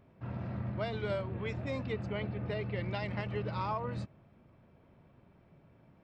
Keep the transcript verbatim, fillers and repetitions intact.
Well, uh, we think it's going to take uh, nine hundred hours.